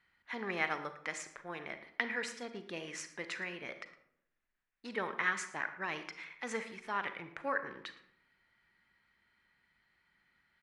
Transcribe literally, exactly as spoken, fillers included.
Henrietta looked disappointed, and her steady gaze betrayed it. You don't ask that right, as if you thought it important.